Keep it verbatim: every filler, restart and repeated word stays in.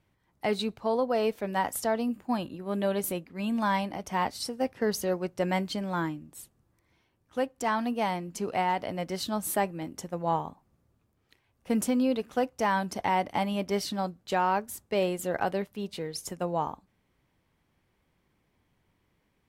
As you pull away from that starting point, you will notice a green line attached to the cursor with dimension lines. Click down again to add an additional segment to the wall. Continue to click down to add any additional jogs, bays, or other features to the wall.